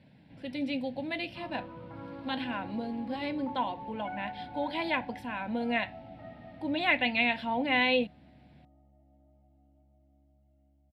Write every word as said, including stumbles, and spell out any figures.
คือจริงๆกูก็ไม่ได้แค่แบบมาถามมึงเพื่อให้มึงตอบกูหรอกนะกูแค่อยากปรึกษามึงอะกูไม่อยากแต่งงานกับเขาไง